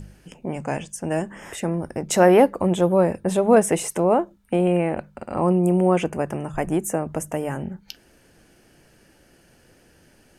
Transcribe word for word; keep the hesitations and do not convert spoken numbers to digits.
мне кажется, да. В общем, человек, он живое, живое существо, и он не может в этом находиться постоянно.